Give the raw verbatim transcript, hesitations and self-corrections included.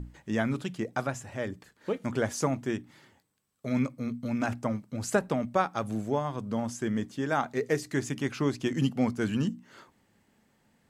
Et il y a un autre truc qui est Avas Health, oui. donc la santé. On on on attend, on s'attend pas à vous voir dans ces métiers-là. Et est-ce que c'est quelque chose qui est uniquement aux États-Unis